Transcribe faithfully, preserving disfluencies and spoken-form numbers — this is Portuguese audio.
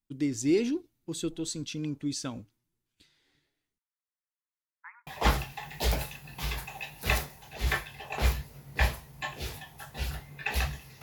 do desejo ou se eu tô sentindo intuição?